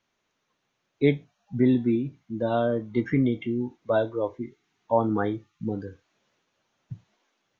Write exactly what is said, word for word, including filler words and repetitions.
It will be the definitive biography on my mother.